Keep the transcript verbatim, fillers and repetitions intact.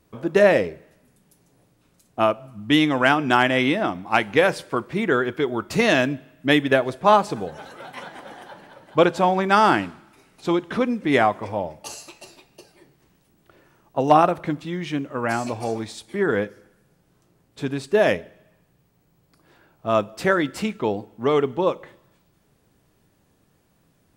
of the day. Uh, being around nine a.m. I guess for Peter, if it were ten, maybe that was possible. But it's only nine, so it couldn't be alcohol. A lot of confusion around the Holy Spirit to this day. Uh, Terry Teakle wrote a book